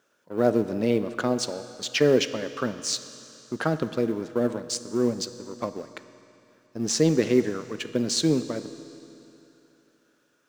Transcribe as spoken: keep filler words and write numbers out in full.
or rather the name of consul, was cherished by a prince who contemplated with reverence the ruins of the Republic, and the same behavior which had been assumed by the